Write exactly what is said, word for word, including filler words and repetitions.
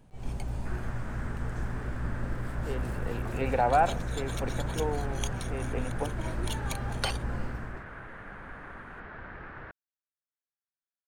El, el, el grabar, eh, por ejemplo, el, el impuesto.